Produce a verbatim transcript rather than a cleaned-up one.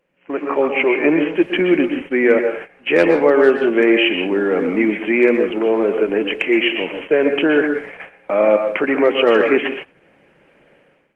Flint Cultural Institute. It's the uh, gem of our reservation. We're a museum as well as an educational center. Uh, pretty much our history.